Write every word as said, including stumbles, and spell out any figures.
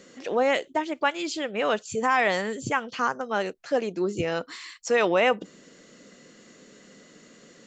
我也，但是关键是没有其他人像他那么特立独行，所以我也不